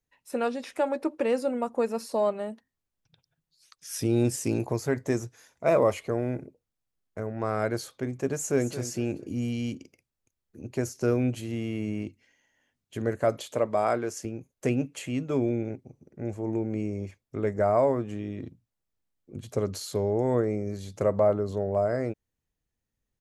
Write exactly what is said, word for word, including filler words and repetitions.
Senão a gente fica muito preso numa coisa só, né? Sim, sim, com certeza. Ah, eu acho que é um, é uma área super interessante, assim, e em questão de, de mercado de trabalho, assim, tem tido um, um volume legal de, de traduções, de trabalhos online.